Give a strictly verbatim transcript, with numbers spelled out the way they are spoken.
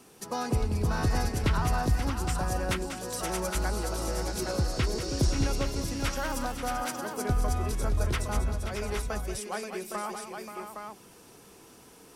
Burning in my head, I was full inside of you. Say what's coming, but you know, you know, go to the try my ground. Look at the fuck with the truck at the time. Why you this my face? Why you this frown?